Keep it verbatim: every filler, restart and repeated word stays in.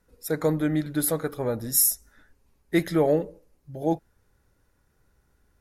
cinquante-deux mille deux cent quatre-vingt-dix Écleron-Brocouart